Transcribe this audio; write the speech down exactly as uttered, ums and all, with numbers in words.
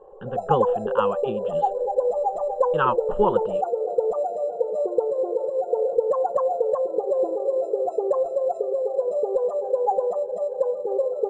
and the gulf in our ages, in our quality.